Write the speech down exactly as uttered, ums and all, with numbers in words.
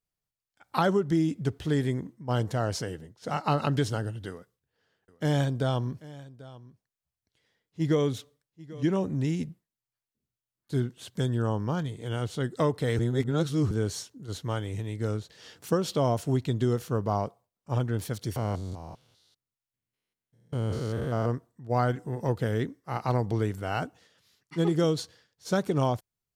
I would be depleting my entire savings. I, I'm just not going to do it. And um, and um, he goes, he goes, you don't need to spend your own money. And I was like, okay, let's do this this money. And he goes, first off, we can do it for about one hundred fifty thousand dollars. Uh, um, why? Okay, I, I don't believe that. Then he goes, second off,